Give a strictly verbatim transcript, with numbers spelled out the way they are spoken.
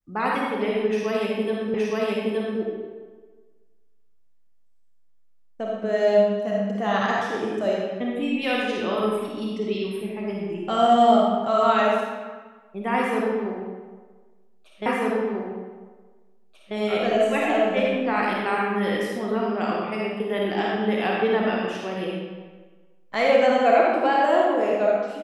بعد التجارب بشوية كده بشوية كده فوق. طب آه، كان بتاع اكل ايه طيب؟ كان في بي ار جي ار وفي ايتري وفي الحاجات دي. اه اه عارف. ده عايزة اروحه، ده عايزة اروحه. اه آه، ده لذيذ الواحد قوي ده. التاني بتاع اللي عند اسمه زهرة او حاجة كده، اللي قبل قبلنا بقى بشوية. ايوه ده انا جربته بقى ده، وجربت فيه